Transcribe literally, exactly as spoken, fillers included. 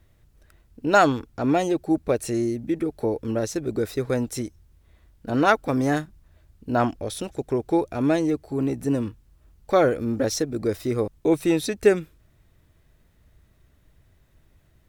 Nam amanyɔkuw pɔtee bi do kɔ mmarahyɛbaguafie hɔ nti, Nana Akua nam Ɔson Kokoroko amanyɔkuw no din mu kɔr mmarahyɛbaguafie hɔ. Ofi nsutem.